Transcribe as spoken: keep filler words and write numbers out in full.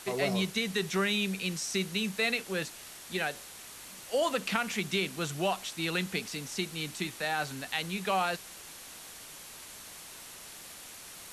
Oh, wow. And you did the dream in Sydney. Then it was, you know, all the country did was watch the Olympics in Sydney in two thousand, and you guys